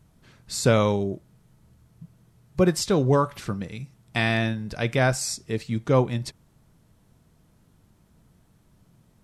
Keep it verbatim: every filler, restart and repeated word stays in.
So, but it still worked for me. And I guess if you go into